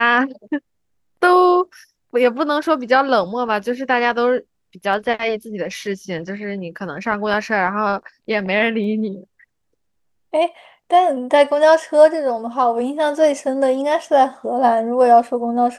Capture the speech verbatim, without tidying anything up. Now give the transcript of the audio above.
啊，都也不能说比较冷漠吧，就是大家都比较在意自己的事情，就是你可能上公交车，然后也没人理你。哎，但你在公交车这种的话，我印象最深的应该是在荷兰。如果要说公交车